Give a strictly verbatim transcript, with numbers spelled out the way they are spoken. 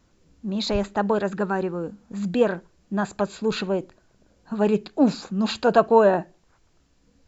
миша я с тобой разговариваю сбер нас подслушивает говорит уф ну что такое